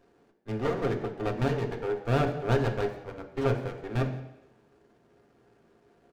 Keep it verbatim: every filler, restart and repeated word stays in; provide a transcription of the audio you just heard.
ning loomulikult tuleb mängida ka virtuaalsete väljapaistvana pilotööri näpp.